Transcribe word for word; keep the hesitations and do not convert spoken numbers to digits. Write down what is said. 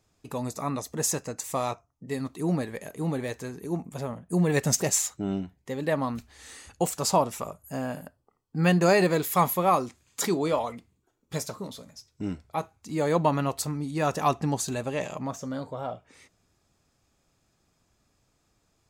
igångest och andas på det sättet för att det är något omedvetet, omedvetet, om, omedveten stress. Mm. Det är väl det man oftast har det för. Eh, men då är det väl framförallt, tror jag, prestationsångest. Mm. Att jag jobbar med något som gör att jag alltid måste leverera. Massa människor här